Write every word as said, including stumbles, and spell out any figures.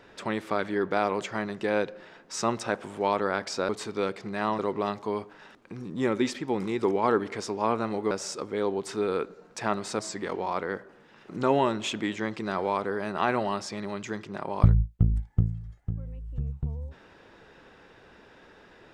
twenty-five year battle trying to get some type of water access to the canal Cerro Blanco. You know, these people need the water because a lot of them will go available to the town of Sus to get water. No one should be drinking that water, and I don't want to see anyone drinking that water.